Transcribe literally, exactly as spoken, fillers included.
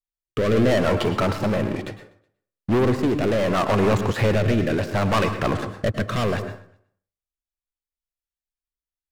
Tuo oli Leenankin kanssa mennyt. Juuri siitä Leena oli joskus heidän riidellessään valittanut, että Kalle